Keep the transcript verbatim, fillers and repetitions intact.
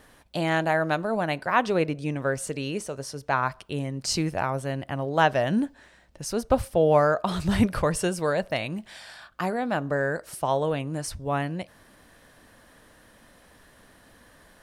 And I remember when I graduated university, so this was back in two thousand eleven, this was before online courses were a thing. I remember following this one